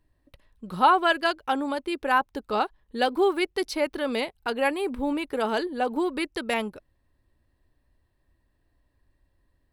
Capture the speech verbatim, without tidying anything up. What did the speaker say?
घ वर्गक अनुमति प्राप्त कऽ लघु वित्त क्षेत्रमे अग्रणी भूमिक रहल लघु बित्त बैंक।